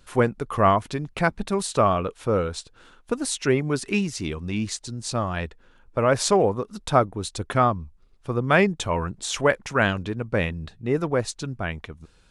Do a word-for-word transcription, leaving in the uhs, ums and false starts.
went the craft in capital style at first, for the stream was easy on the eastern side, but I saw that the tug was to come, for the main torrent swept round in a bend near the western bank of the